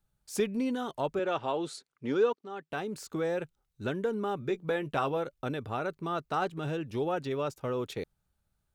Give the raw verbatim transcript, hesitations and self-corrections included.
સિડનીના opera house, ન્યૂયોર્કના times square, લંડનમાં big બેન tower અને ભારતમાં તાજ મહેલ જોવા જેવા સ્થળો છે.